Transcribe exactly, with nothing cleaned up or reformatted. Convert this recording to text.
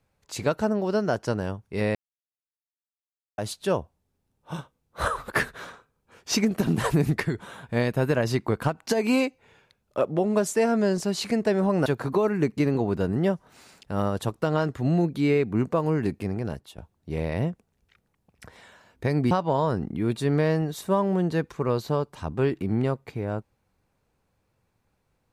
지각하는 것보단 낫잖아요. 예. 아시죠? 식은땀 나는 그, 예, 다들 아실 거예요. 갑자기 뭔가 쎄하면서 식은땀이 확 나죠. 그거를 느끼는 것보다는요, 어, 적당한 분무기에 물방울을 느끼는 게 낫죠. 예. 백사 번, 요즘엔 수학 문제 풀어서 답을 입력해야